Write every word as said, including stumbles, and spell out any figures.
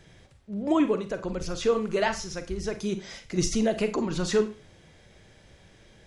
Muy bonita conversación, gracias a quien dice aquí, Cristina, qué conversación